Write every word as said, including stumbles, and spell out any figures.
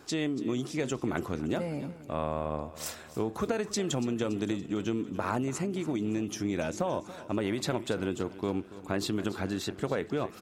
찜 뭐 인기가 조금 많거든요. 네. 어, 코다리찜 전문점들이 요즘 많이 생기고 있는 중이라서 아마 예비 창업자들은 조금 관심을 좀 가지실 필요가 있고요.